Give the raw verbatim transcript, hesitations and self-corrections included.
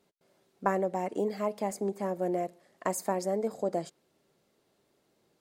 بنابراین هر کس میتواند از فرزند خودش